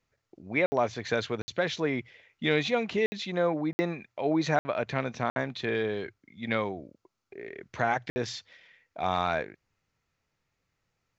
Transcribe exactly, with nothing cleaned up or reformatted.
we had a lot of success with, especially, you know, as young kids, you know, we didn't always have a ton of time to, you know, practice, uh,